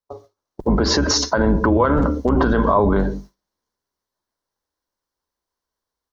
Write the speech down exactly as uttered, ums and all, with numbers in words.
und besitzt einen Dorn unter dem Auge.